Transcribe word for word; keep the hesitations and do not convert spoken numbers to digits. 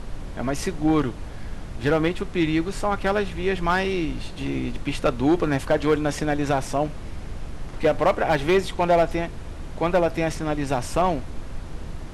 é mais seguro. Geralmente o perigo são aquelas vias mais de, de pista dupla, né? Ficar de olho na sinalização, porque a própria, às vezes quando ela tem, quando ela tem a sinalização,